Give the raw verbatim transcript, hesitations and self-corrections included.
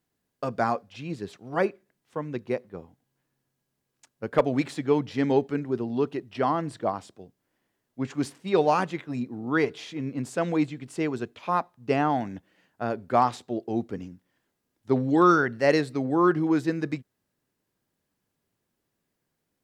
about Jesus right from the get-go. A couple weeks ago, Jim opened with a look at John's gospel, which was theologically rich. In, in some ways, you could say it was a top-down uh, gospel opening. The Word, that is the Word who was in the beginning,